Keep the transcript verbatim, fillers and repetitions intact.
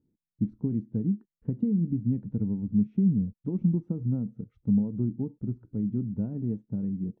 И вскоре старик, хотя и не без некоторого возмущения, должен был сознаться, что молодой отпрыск пойдет далее старой ветви.